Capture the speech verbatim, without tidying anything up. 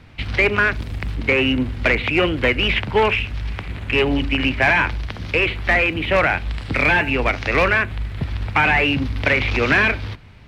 Sistema de impresión de discos que utilizará esta emisora Radio Barcelona para impresionar